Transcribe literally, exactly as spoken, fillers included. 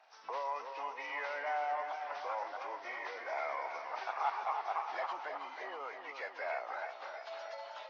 Born to be alarm, born to be alarm. La compagnie Éole du Qatar.